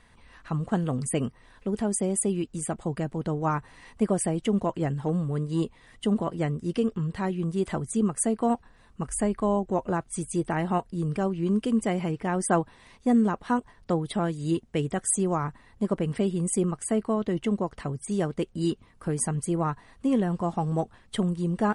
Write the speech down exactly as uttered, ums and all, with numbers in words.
坎昆龍城。路透社四月二十號嘅報道話，呢個使中國人好唔滿意，中國人已經唔太願意投資墨西哥。墨西哥國立自治大學研究院經濟系教授恩納克·杜塞爾·貝德斯話，呢個並非顯示墨西哥對中國投資有敵意，佢甚至話呢兩個項目從嚴格